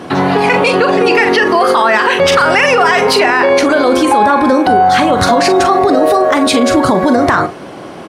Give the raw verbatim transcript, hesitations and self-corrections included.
哎呦，你看这多好呀，敞亮又安全。除了楼梯走道不能堵，还有逃生窗不能封，安全出口不能挡。